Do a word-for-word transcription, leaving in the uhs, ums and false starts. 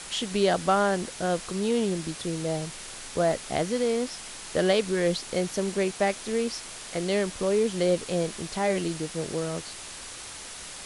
should be a bond of communion between them. But as it is, the laborers in some great factories and their employers live in entirely different worlds.